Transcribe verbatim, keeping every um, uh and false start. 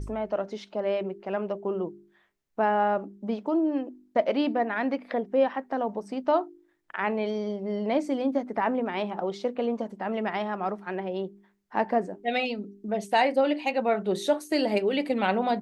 تسمعي طراطيش كلام الكلام ده كله. فبيكون تقريبا عندك خلفية حتى لو بسيطة عن الناس اللي انت هتتعاملي معاها او الشركة اللي انت هتتعاملي معاها معروف عنها ايه، هكذا. تمام، بس عايزه اقول لك حاجه برضو، الشخص اللي هيقول لك المعلومه